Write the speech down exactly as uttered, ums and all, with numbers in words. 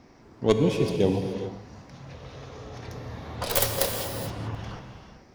в одну систему.